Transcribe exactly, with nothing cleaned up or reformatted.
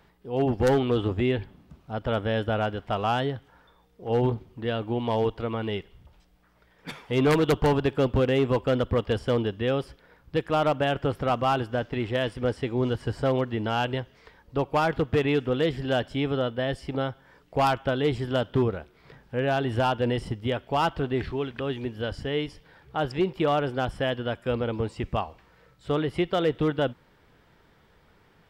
ou vão nos ouvir através da Rádio Atalaia ou de alguma outra maneira. Em nome do povo de Camporém, invocando a proteção de Deus, declaro abertos os trabalhos da trigésima segunda sessão ordinária do quarto período legislativo da décima quarta legislatura, realizada nesse dia quatro de julho de dois mil e dezesseis, às vinte horas, na sede da Câmara Municipal. Solicito a leitura da